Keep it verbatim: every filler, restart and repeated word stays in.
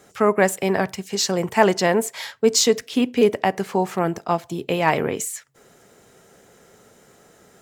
progress in artificial intelligence, which should keep it at the forefront of the A I race.